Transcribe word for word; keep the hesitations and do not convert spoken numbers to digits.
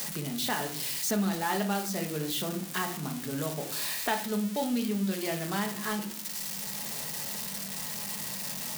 pinansyal sa mga lalabag sa regulasyon at mangloloko. tatlong milyong dolyar naman ang